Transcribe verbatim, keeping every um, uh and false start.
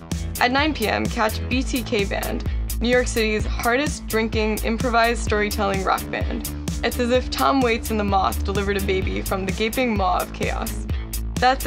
At nine p m, catch B T K Band, New York City's hardest drinking, improvised storytelling rock band. It's as if Tom Waits and the Moth delivered a baby from the gaping maw of chaos. That's